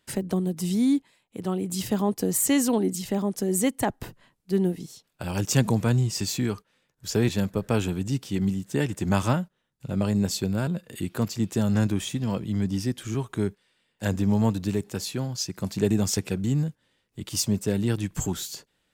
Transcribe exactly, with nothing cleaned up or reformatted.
en fait, dans notre vie et dans les différentes saisons, les différentes étapes de nos vies. Alors, elle tient compagnie, c'est sûr. Vous savez, j'ai un papa, j'avais dit, qui est militaire, il était marin dans la marine nationale, et quand il était en Indochine, il me disait toujours que un des moments de délectation, c'est quand il allait dans sa cabine et qu'il se mettait à lire du Proust.